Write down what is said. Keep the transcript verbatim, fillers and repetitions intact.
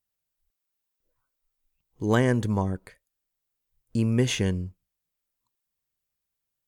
Landmark, emission.